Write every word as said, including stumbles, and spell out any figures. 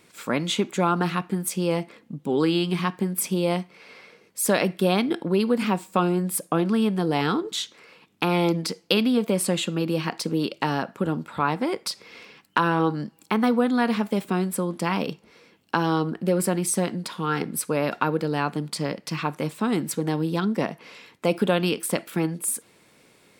Friendship drama happens here. Bullying happens here. So again, we would have phones only in the lounge, and any of their social media had to be uh, put on private, um, and they weren't allowed to have their phones all day. Um, there was only certain times where I would allow them to, to have their phones when they were younger. They could only accept friends